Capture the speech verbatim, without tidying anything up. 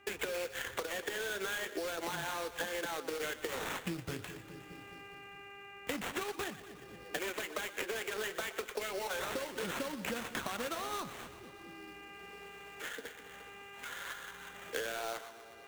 But at the end of the night, we're at my house hanging out doing our thing. Stupid. It's stupid! And it's like back to it's like back to square one. So, so just cut it off! Yeah.